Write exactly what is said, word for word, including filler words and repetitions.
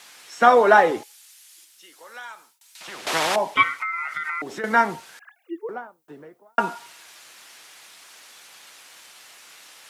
Sau này chỉ có làm, chỉ có đủ siêng năng, chỉ có làm thì mới quan.